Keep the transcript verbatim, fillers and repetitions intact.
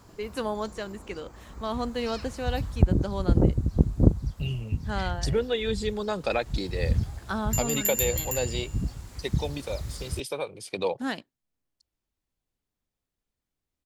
っていつも思っちゃうんですけど、まあ本当に私はラッキーだった方なんで、うん、はい。自分の友人もなんかラッキーであアメリカで同じ結婚ビザ申請してたんですけど、はい。